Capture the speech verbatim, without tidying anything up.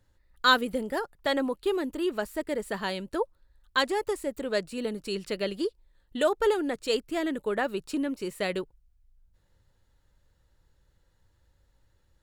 ఆ విధంగా తన ముఖ్యమంత్రి వస్సకర సహాయంతో, అజాతశత్రు వజ్జీలను చీల్చగలిగి, లోపల ఉన్న చైత్యాలను కూడా విచ్ఛిన్నం చేశాడు.